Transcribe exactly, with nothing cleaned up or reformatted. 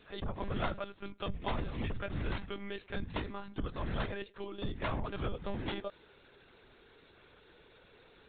Ich war vom Bescheid, weil es sind doch Freunde, die Beste ist für mich kein Thema. Du bist auch lange nicht Kollege, auch eine Bewertungsgeber.